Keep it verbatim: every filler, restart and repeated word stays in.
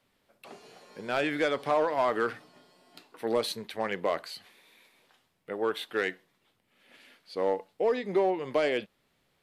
And now you've got a power auger for less than twenty bucks. It works great. So, or you can go and buy a